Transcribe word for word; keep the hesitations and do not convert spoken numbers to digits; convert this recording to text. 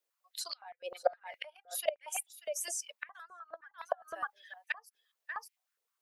mutlular benim halde. Hep sürekli hep sürekli ben onu anlamadım. anlamadım. Ben, ben